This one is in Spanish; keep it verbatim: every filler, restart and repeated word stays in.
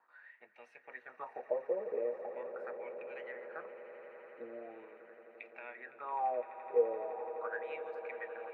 Entonces, por ejemplo, hace poco eh, saqué el pasaporte para ya viajar y estaba viendo eh, con amigos que me